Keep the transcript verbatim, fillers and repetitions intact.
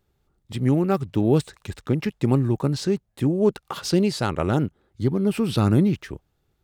ز میون اکھ دوست کتھ کٔنۍ چھ تمن لوٗکن سۭتۍ تیوٗت آسانی سان رلان یمن نہٕ سہ زانٲنی چھ۔